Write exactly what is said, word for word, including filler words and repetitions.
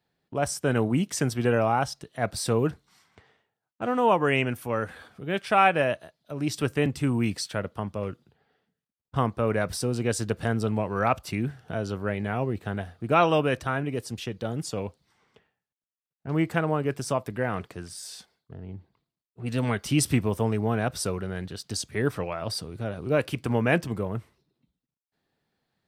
less than a week since we did our last episode. I don't know what we're aiming for. We're going to try to, at least within two weeks, try to pump out pump out episodes. I guess it depends on what we're up to. As of right now, we kind of we got a little bit of time to get some shit done, so and we kind of want to get this off the ground because I mean, we didn't want to tease people with only one episode and then just disappear for a while. So we gotta we gotta keep the momentum going.